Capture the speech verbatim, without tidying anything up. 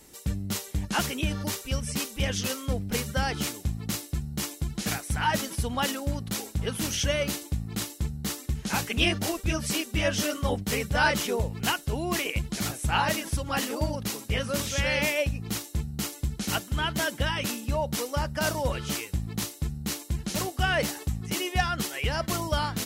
А к ней купил себе жену в придачу, красавицу-малютку без ушей. А к ней купил себе жену в придачу, в натуре красавицу-малютку без ушей. Одна нога ее была короче, другая деревянная была.